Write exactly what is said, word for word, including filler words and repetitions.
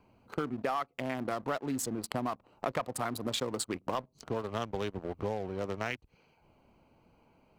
Kirby Dach and uh, Brett Leeson, who's come up a couple times on the show this week. Bob? Scored an unbelievable goal the other night.